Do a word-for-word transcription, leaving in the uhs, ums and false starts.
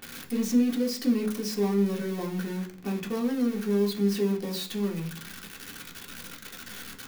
It is needless to make this long letter longer by dwelling on the girl's miserable story.